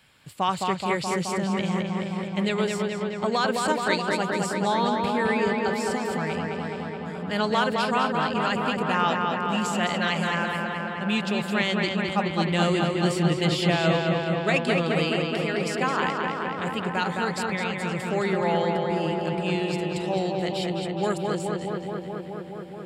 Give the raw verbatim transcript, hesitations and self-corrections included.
the foster care system, and, and there was a lot of suffering. It was like this long period of suffering and a lot of trauma. You know, I think about Lisa, and I have a mutual friend that you probably know if you listen to this show regularly, Carrie Scott. I think about her experience as a four-year-old being abused and told that she was worthless.